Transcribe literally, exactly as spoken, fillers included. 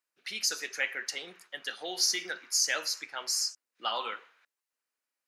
the peaks of your track are tamed, and the whole signal itself becomes louder.